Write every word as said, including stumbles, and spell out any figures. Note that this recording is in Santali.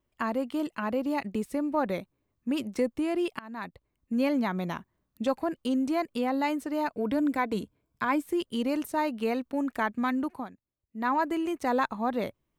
ᱟᱨᱮᱜᱮᱞ ᱟᱨᱮ ᱨᱮᱭᱟᱜ ᱰᱤᱥᱮᱢᱵᱚᱨ ᱨᱮ ᱢᱤᱫ ᱡᱟᱹᱛᱤᱭᱟᱹᱨᱤ ᱟᱱᱟᱴ ᱧᱮᱞ ᱧᱟᱢᱮᱱᱟ, ᱡᱚᱠᱷᱚᱱ ᱤᱱᱰᱤᱭᱟᱱ ᱮᱭᱟᱨᱞᱟᱭᱮᱱᱥ ᱨᱮᱭᱟᱜ ᱩᱰᱟᱹᱱ ᱜᱟᱹᱰᱤ ᱟᱭ ᱥᱤ ᱤᱨᱟᱹᱞ ᱥᱟᱭ ᱜᱮᱞ ᱯᱩᱱ ᱠᱟᱴᱷᱢᱟᱱᱰᱩ ᱠᱷᱚᱱ ᱱᱟᱣᱟ ᱫᱤᱞᱞᱤ ᱪᱟᱞᱟᱜ ᱦᱚᱨ ᱨᱮ